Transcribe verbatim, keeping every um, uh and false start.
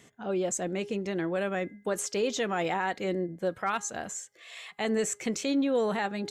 Oh yes, I'm making dinner. What am I, what stage am I at in the process? And this continual having